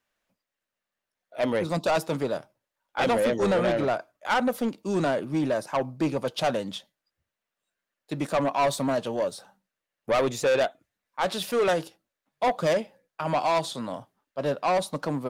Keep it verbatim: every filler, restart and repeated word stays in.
Emre. He's gone to Aston Villa. I don't Emre, think Emre, Una Emre. Regla, I don't think Una realised how big of a challenge to become an Arsenal manager was. Why would you say that? I just feel like, okay, I'm at Arsenal, but then Arsenal come with